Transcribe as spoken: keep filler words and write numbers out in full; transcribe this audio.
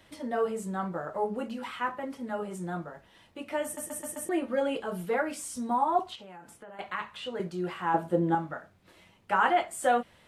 to know his number, or would you happen to know his number? Because this is really a very small chance that I actually do have the number. Got it? So